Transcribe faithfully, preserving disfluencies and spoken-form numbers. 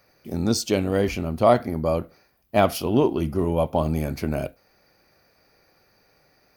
in this generation I'm talking about absolutely grew up on the internet.